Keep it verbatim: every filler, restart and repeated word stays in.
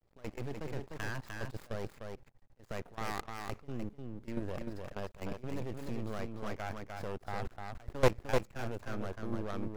like if it's like a task that's just like like it's like wow, wow I can do this kind of thing. Even if it seems like oh my gosh, like so tough, I feel like that's kind of the time like ooh I'm